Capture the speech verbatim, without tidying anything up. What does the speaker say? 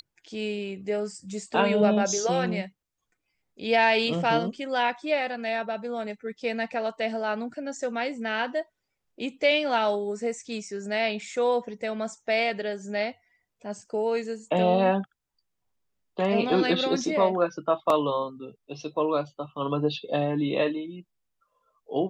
que Deus destruiu a Ah, sim. Babilônia. E aí falam Uhum. que lá que era, né, a Babilônia, porque naquela terra lá nunca nasceu mais nada. E tem lá os resquícios, né? Enxofre, tem umas pedras, né? As coisas. Então, É, eu tem. não Eu, eu, lembro eu onde sei qual é. lugar você tá falando. Eu sei qual lugar você tá falando, mas acho que é ali, é ali. Ou